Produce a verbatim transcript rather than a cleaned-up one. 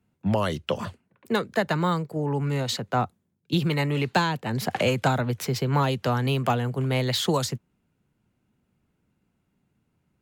maitoa? No tätä mä oon kuullut myös, että ihminen ylipäätänsä ei tarvitsisi maitoa niin paljon kuin meille suosittaa.